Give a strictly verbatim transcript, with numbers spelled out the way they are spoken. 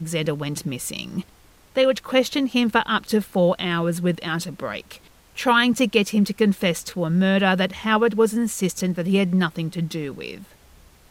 Alexander went missing. They would question him for up to four hours without a break, trying to get him to confess to a murder that Howard was insistent that he had nothing to do with.